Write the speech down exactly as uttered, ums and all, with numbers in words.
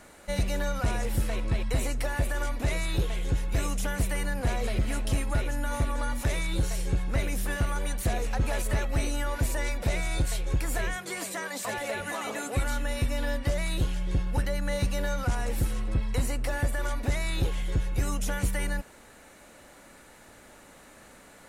Taking a life, is it cause that I'm paid? You tryna stay the night, you keep rubbing on on my face, make me feel I'm your type. I guess that we on the same page, cause I'm just tryna show you I really do get I'm making a day. What they making a life, is it cause that I'm paid? You tryna stay the